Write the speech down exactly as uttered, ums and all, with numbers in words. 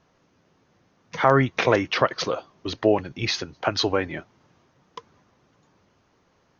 Harry Clay Trexler was born in Easton, Pennsylvania.